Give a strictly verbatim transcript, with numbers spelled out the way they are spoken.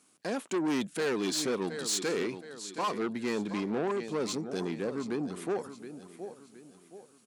After we'd fairly settled to stay, Father began to be more pleasant than he'd ever been before.